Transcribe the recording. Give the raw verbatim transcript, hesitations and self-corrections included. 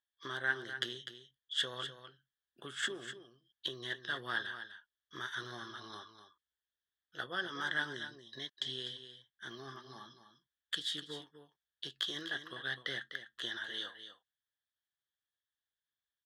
ma rangigi col gucung inget lawala ma angom angom. Lawala ma rangine tye angom angom kicibo i kin latwoge adek gin aryo.